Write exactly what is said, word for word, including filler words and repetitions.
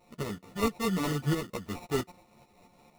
The closely management of the state